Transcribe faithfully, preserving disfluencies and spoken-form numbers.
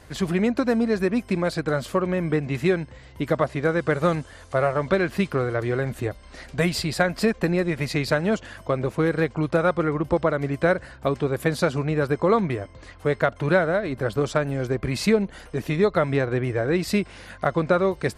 el sufrimiento de miles de víctimas se transforme en bendición y capacidad de perdón para romper el ciclo de la violencia. Daisy Sánchez tenía dieciséis años cuando fue reclutada por el grupo paramilitar Autodefensas Unidas de Colombia. Fue capturada y tras dos años de prisión decidió cambiar de vida. Daisy ha contado que